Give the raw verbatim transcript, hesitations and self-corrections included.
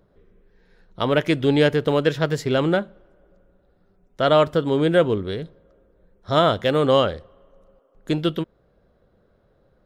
আমরা কি দুনিয়াতে তোমাদের সাথে ছিলাম না? তারা অর্থাৎ মুমিনরা বলবে, হ্যাঁ, কেন নয়, কিন্তু